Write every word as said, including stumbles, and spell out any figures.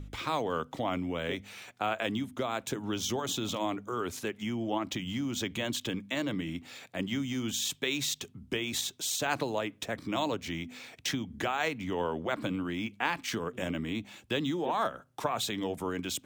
power, Quan Wei, uh, and you've got resources on Earth that you want to use against an enemy, and you use space-based satellite technology to guide your weaponry at your enemy, then you are crossing over into space.